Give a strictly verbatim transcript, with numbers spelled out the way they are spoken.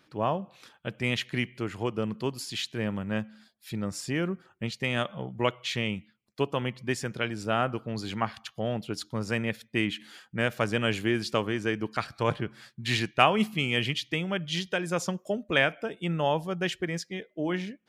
atual, tem as criptos rodando todo o sistema, né, financeiro, a gente tem a, o blockchain totalmente descentralizado com os smart contracts, com as N F Ts, né, fazendo às vezes talvez aí do cartório digital. Enfim, a gente tem uma digitalização completa e nova da experiência que hoje